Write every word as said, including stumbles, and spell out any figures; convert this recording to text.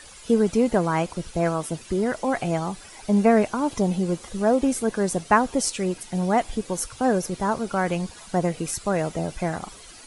He would do the like with barrels of beer or ale, and very often he would throw these liquors about the streets and wet people's clothes without regarding whether he spoiled their apparel.